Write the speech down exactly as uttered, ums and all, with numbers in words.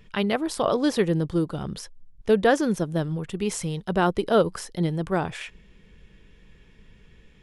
I never saw a lizard in the blue gums, though dozens of them were to be seen about the oaks and in the brush.